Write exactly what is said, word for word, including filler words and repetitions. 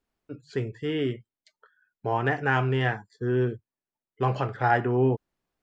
สิ่งที่หมอแนะนำเนี่ยคือลองผ่อนคลายดู